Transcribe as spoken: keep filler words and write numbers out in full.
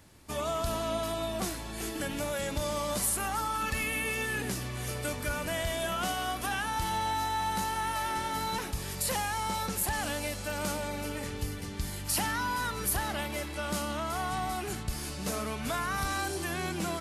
난 너의 목소리를 또 꺼내어봐. 참 사랑했던 참 사랑했던 너로 만든 노래.